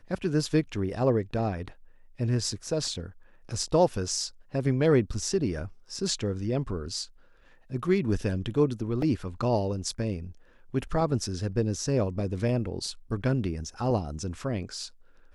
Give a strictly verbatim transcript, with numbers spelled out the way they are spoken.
After this victory Alaric died, and his successor, Astolphus, having married Placidia, sister of the emperors, agreed with them to go to the relief of Gaul and Spain, which provinces had been assailed by the Vandals, Burgundians, Alans, and Franks.